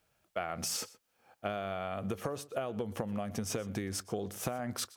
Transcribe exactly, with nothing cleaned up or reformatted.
bands. Uh, the first album from nineteen seventy is called Thanks